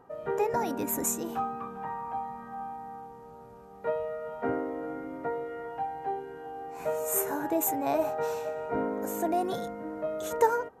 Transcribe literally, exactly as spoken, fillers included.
出ないですし。そうですね。それに人